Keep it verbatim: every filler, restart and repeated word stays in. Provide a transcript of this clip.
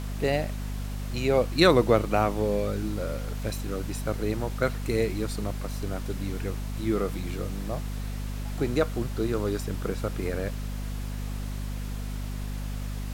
Beh, io, io lo guardavo il Festival di Sanremo perché io sono appassionato di Euro- Eurovision, no? Quindi appunto io voglio sempre sapere